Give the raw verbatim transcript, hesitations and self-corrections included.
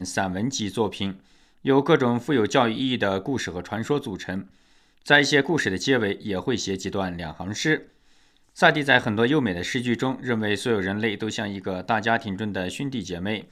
散文集作品，由各种富有教育意义的故事和传说组成。在一些故事的结尾也会写几段两行诗。萨蒂在很多优美的诗句中认为所有人类都像一个大家庭中的兄弟姐妹，